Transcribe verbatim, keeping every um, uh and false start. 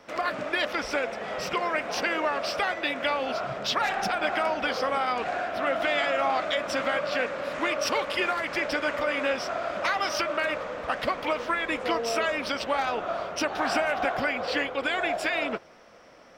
Magnificent, scoring two outstanding goals. Trent had a goal disallowed through a V A R intervention. We took United to the cleaners. Alisson made a couple of really good saves as well to preserve the clean sheet. We're the only team